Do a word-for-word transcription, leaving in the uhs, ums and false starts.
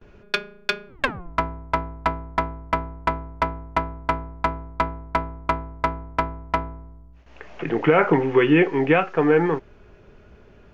Et donc là, comme vous voyez, on garde quand même